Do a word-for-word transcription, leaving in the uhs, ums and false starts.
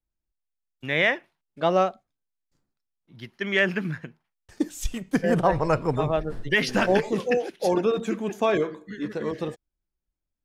Neye? Gala. Gittim geldim ben. Siktir git amına koyayım. beş dakika. O, o, orada da Türk mutfağı yok. O taraf